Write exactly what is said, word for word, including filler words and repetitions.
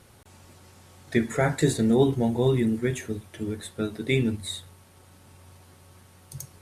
They practiced an old Mongolian ritual to expel the demons.